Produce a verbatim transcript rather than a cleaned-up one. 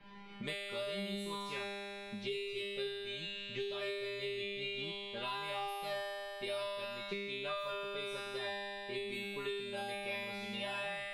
मैं कदे नहीं सोचा जे खेतर दी जुताई करने मिट्टी दी राने आस्ते तैयार करने च कितना फर्क पे सकदा है। ये बिल्कुल एक नवे कैनवस